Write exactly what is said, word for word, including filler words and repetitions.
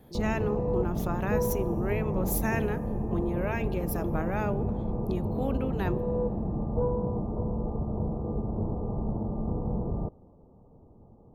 Njano kuna farasi mrembo sana mwenye rangi ya zambarau, nyekundu na